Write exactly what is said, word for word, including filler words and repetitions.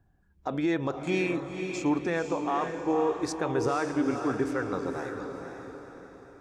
اب یہ مکی صورتیں ہیں تو آپ کو اس کا مزاج بھی بالکل ڈیفرنٹ نظر آئے گا.